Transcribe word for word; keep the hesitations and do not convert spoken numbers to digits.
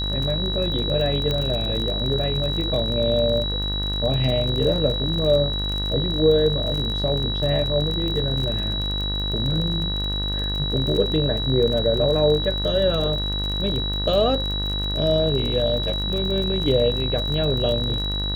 may mắn có việc ở đây cho nên là dọn vô đây thôi, chứ còn uh, họ hàng gì đó là cũng uh, ở dưới quê mà ở vùng sâu vùng xa không chứ, cho nên là cũng cũng cũng ít liên lạc nhiều nè. Rồi lâu lâu chắc tới uh, mấy dịp Tết uh, thì uh, chắc mới mới mới về thì gặp nhau một lần.